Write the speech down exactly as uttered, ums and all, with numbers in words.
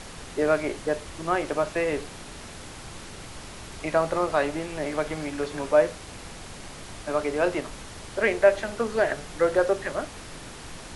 ඒ වගේ දෙයක් තුනා. ඊට පස්සේ ඊට අමතරව සයිබින් ඒ වගේම Windows Mobile ඒ වගේ දේවල් තියෙනවා. ඒතර introduction to Android ගත්තොත් එම